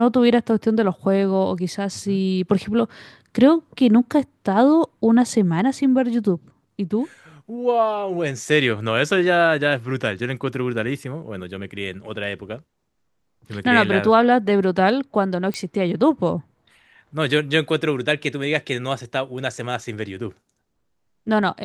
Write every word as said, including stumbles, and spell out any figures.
no tuviera esta cuestión de los juegos, o quizás Ujú. si, por ejemplo, creo que nunca he estado una semana sin ver YouTube. ¿Y tú? ¡Wow! En serio, no, eso ya, ya es brutal. Yo lo encuentro brutalísimo. Bueno, yo me crié en otra época. Yo me No, crié no, en pero tú la. hablas de brutal cuando no existía YouTube, po. No, yo, yo encuentro brutal que tú me digas que no has estado una semana sin ver YouTube. No, no,